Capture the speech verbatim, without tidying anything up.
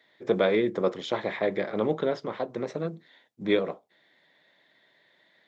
تبقى إيه، تبقى ترشّح لي حاجة، أنا ممكن أسمع حد مثلًا بيقرا.